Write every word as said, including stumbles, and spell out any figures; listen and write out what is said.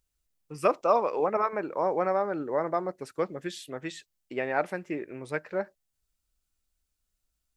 بالظبط اه. وانا بعمل اه وانا بعمل وانا بعمل تاسكات، مفيش مفيش يعني عارفه انت المذاكره.